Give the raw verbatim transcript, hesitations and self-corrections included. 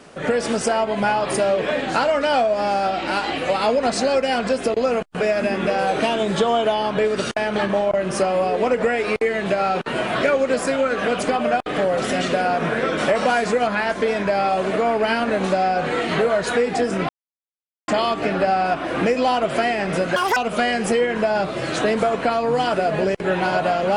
Christmas album out, so I don't know. Uh, I, I want to slow down just a little bit and uh, kind of enjoy it all, be with the family more. And so, uh, what a great year! And uh, yeah, we'll just see what, what's coming up for us. And um, everybody's real happy, and uh, we go around and uh, do our speeches and talk and uh, meet a lot of fans. And a lot of fans here in uh, Steamboat, Colorado, believe it or not. Uh,